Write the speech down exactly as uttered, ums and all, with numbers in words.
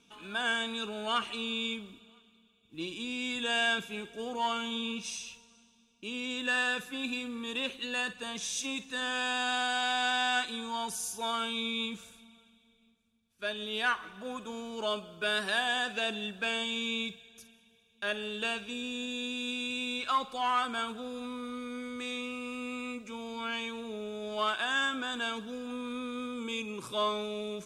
الرحمن الرحيم لإيلاف قريش إيلافهم رحلة الشتاء والصيف فليعبدوا رب هذا البيت الذي أطعمهم من جوع وآمنهم من خوف